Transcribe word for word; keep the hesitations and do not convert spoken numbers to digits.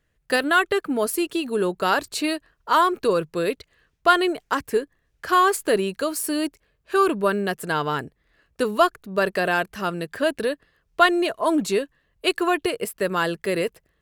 کرناٹک موسیقی گلوکار چھِ عام طور پٲٹھۍ پنٕنۍ اتھہٕ خاص طریقَو سۭتۍ ہیوٚر بۄن نژناوان تہٕ وقت برقرار تھاونہٕ خٲطرٕ پننہِ اونگجہِ اکوٹہٕ استعمال کٔرتھ۔